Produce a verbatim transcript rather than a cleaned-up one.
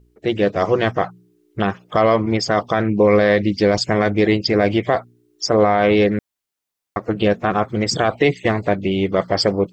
Tiga tahun ya, Pak. Nah, kalau misalkan boleh dijelaskan lebih rinci lagi, Pak, selain kegiatan administratif yang tadi Bapak sebut